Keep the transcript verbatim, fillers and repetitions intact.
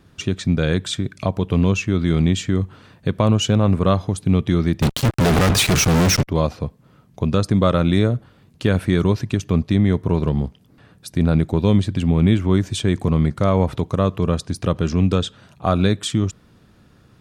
εξήντα έξι από τον Όσιο Διονύσιο επάνω σε έναν βράχο στην νοτιοδυτική πλευρά της Χερσονήσου του Άθο, κοντά στην παραλία, και αφιερώθηκε στον τίμιο πρόδρομο. Στην ανοικοδόμηση της μονής βοήθησε οικονομικά ο αυτοκράτορας της Τραπεζούντας Αλέξιος